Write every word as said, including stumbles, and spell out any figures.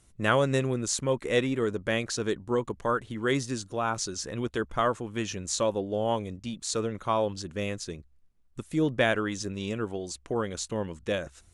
Now and then when the smoke eddied or the banks of it broke apart, he raised his glasses and with their powerful vision saw the long and deep Southern columns advancing, the field batteries in the intervals pouring a storm of death.